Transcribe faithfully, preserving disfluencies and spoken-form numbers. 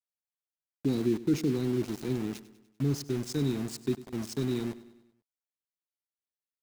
While the official language is English, most Vincentians speak Vincentian